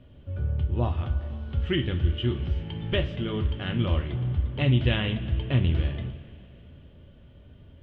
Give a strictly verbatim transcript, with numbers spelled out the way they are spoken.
Wow, freedom to choose. Best load and lorry. Anytime, anywhere.